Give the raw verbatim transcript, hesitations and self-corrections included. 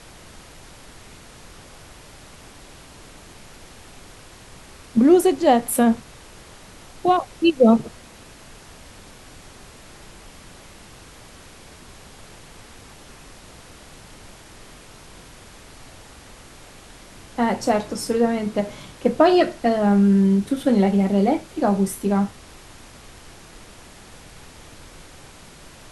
Blues e jazz. Wow, figo. Eh, certo, assolutamente. Che poi ehm, tu suoni la chitarra elettrica o acustica?